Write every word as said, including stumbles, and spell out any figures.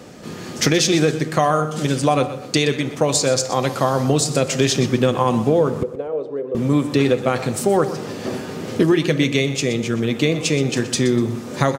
Traditionally, the, the car, I mean, there's a lot of data being processed on a car. Most of that traditionally has been done on board. But now, as we're able to move data back and forth, it really can be a game changer. I mean, a game changer to how